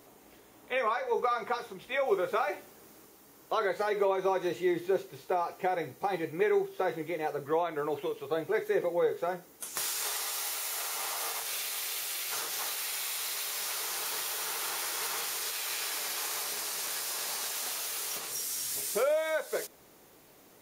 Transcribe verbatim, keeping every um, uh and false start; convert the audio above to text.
Anyway, we'll go and cut some steel with this, eh? Like I say guys, I just use this to start cutting painted metal, saves me getting out the grinder and all sorts of things. Let's see if it works, eh? Perfect!